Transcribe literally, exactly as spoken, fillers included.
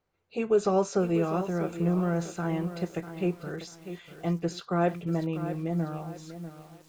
He was also the author of numerous scientific papers, and described many new minerals.